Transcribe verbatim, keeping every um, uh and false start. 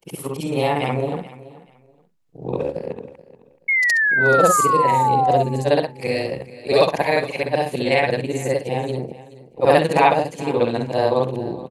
البروتين يعني عموما. و... وبس كده يعني. انت بالنسبة لك آه، ايه اكتر حاجة بتحبها في اللعبة دي بالذات يعني؟ وهل بتلعبها كتير ولا انت برضه